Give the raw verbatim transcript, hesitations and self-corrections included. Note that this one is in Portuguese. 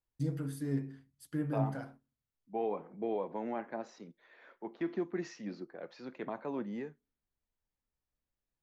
para você Tá. experimentar. Boa, boa. Vamos marcar assim. O que, o que eu preciso, cara? Eu preciso queimar caloria.